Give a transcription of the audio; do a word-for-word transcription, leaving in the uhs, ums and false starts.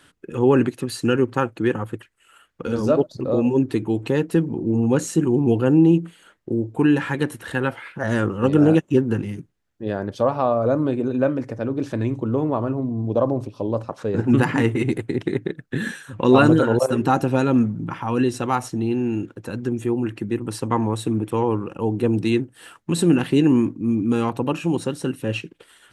هو اللي بيكتب السيناريو بتاع الكبير على فكرة. آه، بالظبط، مخرج اه. ومنتج وكاتب وممثل ومغني وكل حاجة تتخيلها في حياة، راجل ناجح جدا يعني. يعني بصراحة لم لم الكتالوج الفنانين كلهم وعملهم وضربهم في الخلاط حرفيا. ده حقيقي. والله عامة أنا والله. استمتعت فعلا بحوالي سبع سنين اتقدم فيهم الكبير بالسبع مواسم بتوعه الجامدين. الموسم الأخير م- ما يعتبرش مسلسل فاشل،